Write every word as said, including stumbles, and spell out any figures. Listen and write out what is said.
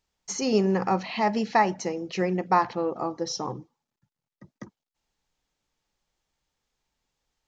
Scene of heavy fighting during the Battle of the Somme.